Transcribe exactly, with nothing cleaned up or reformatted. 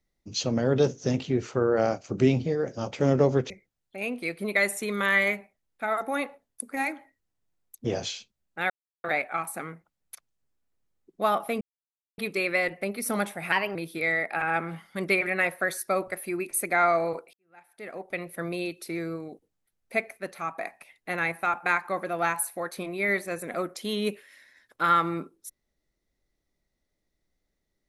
So Meredith, thank you for uh, for being here, and I'll turn it over to you. Thank you. Can you guys see my PowerPoint? Okay. Yes. All right. Awesome. Well, thank you, David. Thank you so much for having me here. Um, when David and I first spoke a few weeks ago, he left it open for me to pick the topic. And I thought back over the last fourteen years as an O T, um,